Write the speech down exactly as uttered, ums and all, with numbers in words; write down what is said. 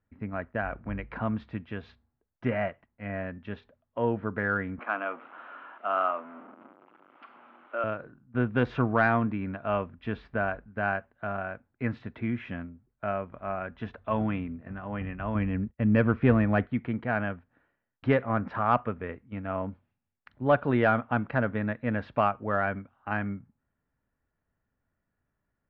anything like that. When it comes to just debt and just overbearing kind of um, uh, the the surrounding of just that that uh, institution of uh, just owing and owing and owing and, and never feeling like you can kind of get on top of it, you know. Luckily, I'm I'm kind of in a in a spot where I'm I'm